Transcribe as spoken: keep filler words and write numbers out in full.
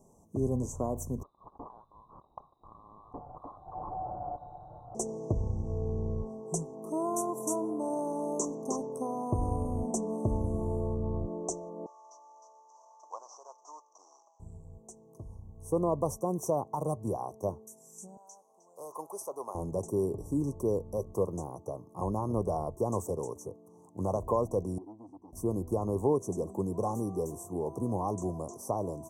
hier in der Schweiz mit Sono abbastanza arrabbiata. È con questa domanda che Hilke è tornata, a un anno da Piano Feroce, una raccolta di rivisitazioni piano e voce di alcuni brani del suo primo album Silent